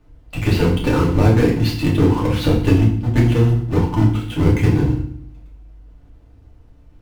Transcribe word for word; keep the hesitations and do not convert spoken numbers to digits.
Die gesamte Anlage ist jedoch auf Satellitenbildern noch gut zu erkennen.